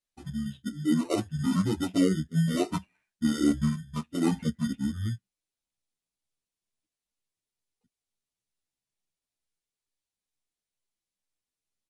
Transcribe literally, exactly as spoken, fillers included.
العرض اللي هنا ده سواء كل واحد بيختار انترو كده فاهمني.